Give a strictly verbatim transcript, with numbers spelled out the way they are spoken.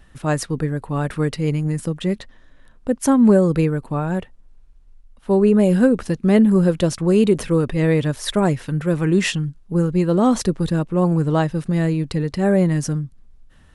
sacrifice will be required for attaining this object, but some will be required. For we may hope that men who have just waded through a period of strife and revolution will be the last to put up long with a life of mere utilitarianism.